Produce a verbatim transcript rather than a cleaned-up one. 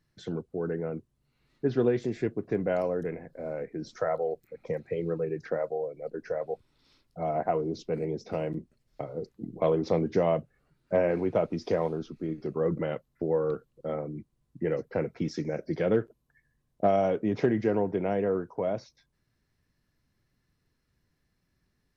some reporting on his relationship with Tim Ballard and uh, his travel, campaign-related travel and other travel, uh, how he was spending his time uh, while he was on the job. And we thought these calendars would be a good roadmap for, um, you know, kind of piecing that together. Uh, the Attorney General denied our request.